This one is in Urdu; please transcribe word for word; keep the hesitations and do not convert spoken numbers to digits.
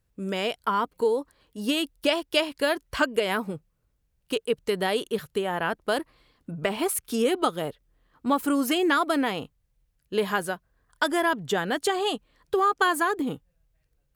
میں آپ کو یہ کہہ کہہ کر تھک گیا ہوں کہ ابتدائی اختیارات پر بحث کیے بغیر مفروضے نہ بنائیں، لہذا اگر آپ جانا چاہیں تو آپ آزاد ہیں۔